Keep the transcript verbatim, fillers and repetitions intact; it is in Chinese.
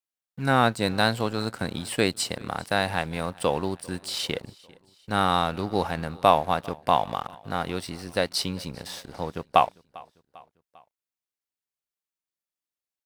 那简单说就是可能一岁前嘛，在还没有走路之前，那如果还能抱的话就抱嘛，那尤其是在清醒的时候就抱。